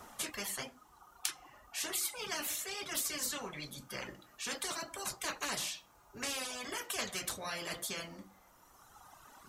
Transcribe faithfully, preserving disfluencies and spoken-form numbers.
Stupéfait. « Je suis la fée de ces eaux, lui dit-elle. Je te rapporte ta hache. Mais laquelle des trois est la tienne ?